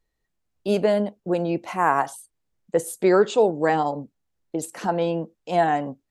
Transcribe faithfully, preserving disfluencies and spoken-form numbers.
even when you pass, the spiritual realm is coming in